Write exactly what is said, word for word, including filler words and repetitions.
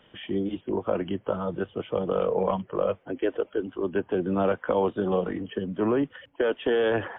și Isu Harghita desfășoară o amplă anchetă pentru determinarea cauzelor incendiului, ceea ce